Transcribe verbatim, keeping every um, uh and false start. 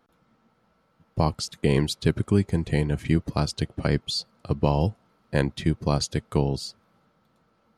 Boxed games typically contain a few plastic pipes, a ball, and two plastic goals.